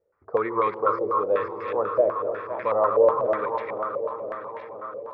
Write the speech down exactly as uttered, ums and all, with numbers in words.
Cody Rhodes wrestles with a torn pec, but our world